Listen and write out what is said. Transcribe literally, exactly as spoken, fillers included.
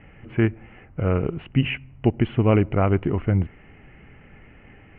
spíš popisovali právě ty ofenzivy.